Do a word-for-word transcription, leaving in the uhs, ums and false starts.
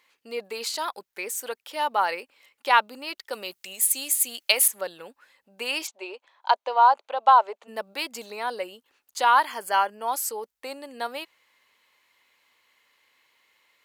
ਨਿਰਦੇਸ਼ਾਂ ਉੱਤੇ ਸੁਰੱਖਿਆ ਬਾਰੇ ਕੈਬਨਿਟ ਕਮੇਟੀ ਸੀ ਸੀ ਐੱਸ ਵੱਲੋਂ ਦੇਸ਼ ਦੇ ਅੱਤਵਾਦ ਪ੍ਰਭਾਵਿਤ ਨੱਬੇ ਜ਼ਿਲ੍ਹਿਆਂ ਲਈ ਚਾਰ ਹਜ਼ਾਰ ਨੌ ਸੌ ਤਿੰਨ ਨਵੇਂ